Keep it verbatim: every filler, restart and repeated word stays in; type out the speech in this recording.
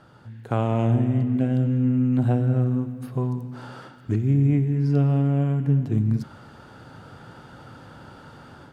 Kind and helpful, these are the things